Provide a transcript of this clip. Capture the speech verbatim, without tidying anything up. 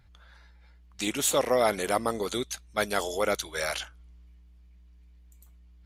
Diru zorroan eramango dut, baina gogoratu behar.